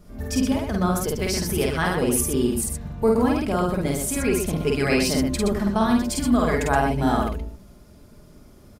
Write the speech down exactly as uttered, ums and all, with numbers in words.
To get the most efficiency at highway speeds, we're going to go from this series configuration to a combined two-motor driving mode.